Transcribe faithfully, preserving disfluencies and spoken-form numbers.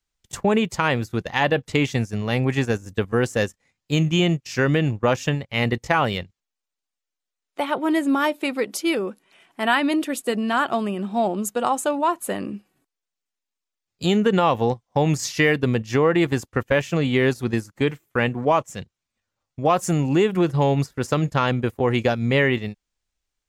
twenty times with adaptations in languages as diverse as Indian, German, Russian, and Italian. That one is my favorite too, and I'm interested not only in Holmes, but also Watson. In the novel, Holmes shared the majority of his professional years with his good friend Watson. Watson lived with Holmes for some time before he got married in